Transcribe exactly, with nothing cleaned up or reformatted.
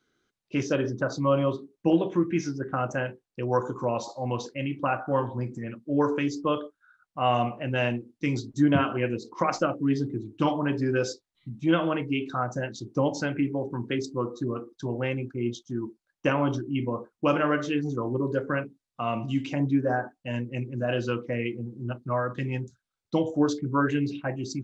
Case studies and testimonials, bulletproof pieces of content. They work across almost any platform, LinkedIn or Facebook. Um, and then things do not, we have this crossed out reason because you don't want to do this. You do not want to gate content. So don't send people from Facebook to a, to a landing page to download your ebook. Webinar registrations are a little different. Um, you can do that, and, and, and that is okay in, in our opinion. Don't force conversions, hide your